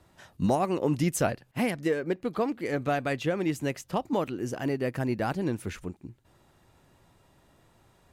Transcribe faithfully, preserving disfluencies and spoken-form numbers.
Morgen um die Zeit. Hey, habt ihr mitbekommen, bei, bei Germany's Next Topmodel ist eine der Kandidatinnen verschwunden?